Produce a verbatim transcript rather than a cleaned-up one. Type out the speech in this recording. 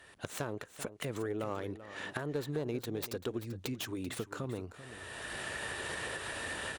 A thank for every line, and as many to Mister W. Didgweed for coming.